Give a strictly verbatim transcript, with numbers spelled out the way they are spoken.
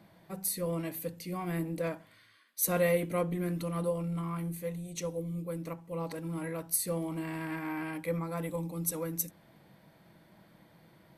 relazione, effettivamente sarei probabilmente una donna infelice o comunque intrappolata in una relazione che magari con conseguenze